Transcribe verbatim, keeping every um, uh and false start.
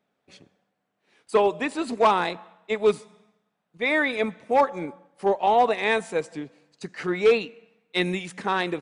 So this is why it was very important for all the ancestors to create in these kind of